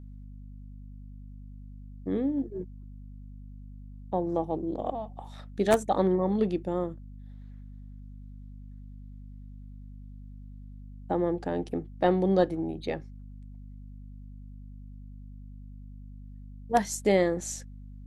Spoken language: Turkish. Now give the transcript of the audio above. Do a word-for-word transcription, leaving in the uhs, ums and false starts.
Hmm. Allah Allah. Biraz da anlamlı gibi ha. Tamam kankim. Ben bunu da dinleyeceğim. Last Dance.